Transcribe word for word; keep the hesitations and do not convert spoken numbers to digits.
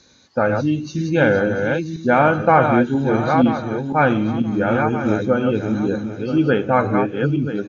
陕西青店人，延安大学中文系汉语语言文学专业毕业，西北大学人文学